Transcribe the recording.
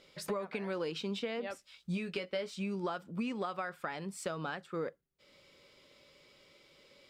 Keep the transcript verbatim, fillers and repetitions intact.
broken relationships. Yep. You get this. You love, we love our friends so much. We're